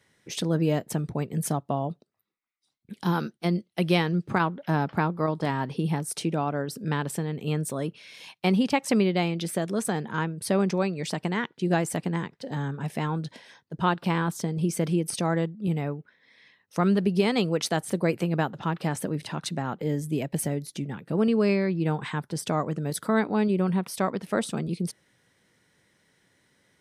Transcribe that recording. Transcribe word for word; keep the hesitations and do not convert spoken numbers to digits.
to Olivia at some point in softball. Um, and again, proud, uh, proud girl dad. He has two daughters, Madison and Ansley. And he texted me today and just said, listen, I'm so enjoying your second act, you guys' second act. Um, I found the podcast, and he said he had started, you know, from the beginning, which that's the great thing about the podcast that we've talked about, is the episodes do not go anywhere. You don't have to start with the most current one. You don't have to start with the first one. You can